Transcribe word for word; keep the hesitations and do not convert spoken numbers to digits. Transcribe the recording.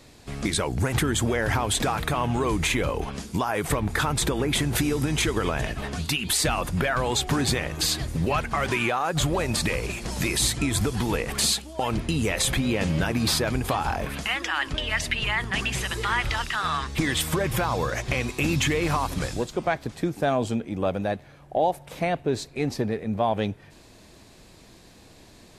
is a Renters Warehouse dot com roadshow. Live from Constellation Field in Sugar Land, Deep South Barrels presents What Are the Odds Wednesday. This is The Blitz on E S P N ninety-seven point five. And on E S P N ninety-seven point five dot com. Here's Fred Fowler and A J Hoffman. Let's go back to two thousand eleven, that off-campus incident involving